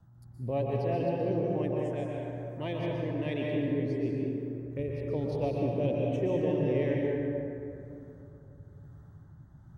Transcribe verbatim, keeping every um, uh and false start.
But it's at its boiling point that's at minus one hundred ninety-two degrees C. Okay, it's cold stuff. You've got to chill down the air.